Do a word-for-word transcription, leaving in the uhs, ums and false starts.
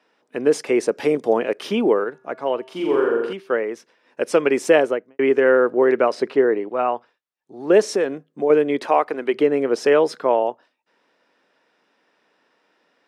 in this case, a pain point, a keyword. I call it a keyword or a key phrase that somebody says, like maybe they're worried about security. Well, listen more than you talk in the beginning of a sales call.